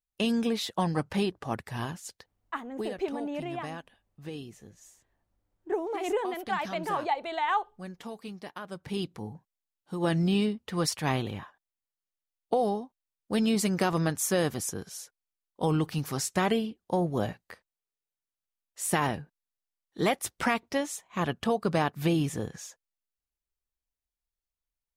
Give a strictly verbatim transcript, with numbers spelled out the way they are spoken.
English on Repeat podcast. อ่านหนังสือพิมพ์วันนี้หรือยัง about vases. รู้ไหมเรื่องนั้นกลายเป็นข่าวใหญ่ไปแล้ว When talking to other people who are new to Australia, or when using government services, or looking for study or work. So, let's practice how to talk about visas.